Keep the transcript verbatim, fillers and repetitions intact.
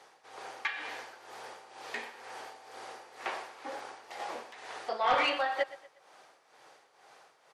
The longer you let this